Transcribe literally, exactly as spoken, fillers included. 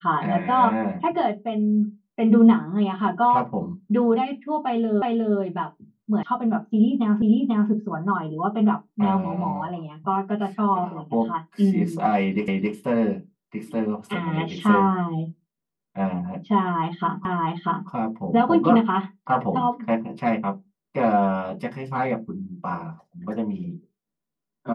ค่ะอ่แล้วก็ถ้าาเกิดเป็นเป็นดูหนังอะไรเงี้ยค่ะก็ครับผมดูได้ทั่วไปเลยไปเลยแบบเหมือนชอบเป็นแบบซีรีส์แนวซีรีส์แนวสืบสวนหน่อยหรือว่าเป็นแบบอ่แนวหมอหมออะไราเงี้ยก็ก็จะชอบอ่าอะไรพวก เงี้ยค่ะอืม ซี เอส ไอ Dexter Dexter ก็ส่อ่าวนใหญ่จะ ใช่ Dexter อ่า ใช่ค่ะใช่ค่ะครับผมแล้วผมก็คุณกินนะคะครับผมชอบคล้ายๆใช่ครับก็จะคล้ายๆกับคุณปาผมก็จะมีเอ่อ